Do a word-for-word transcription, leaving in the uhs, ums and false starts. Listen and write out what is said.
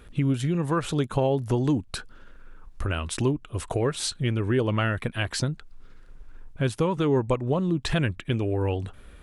He was universally called the Lute, pronounced Lute, of course, in the real American accent, as though there were but one lieutenant in the world,